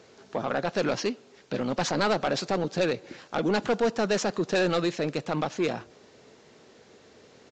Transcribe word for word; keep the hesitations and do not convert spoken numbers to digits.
Pues habrá que hacerlo así, pero no pasa nada, para eso están ustedes. Algunas propuestas de esas que ustedes nos dicen que están vacías,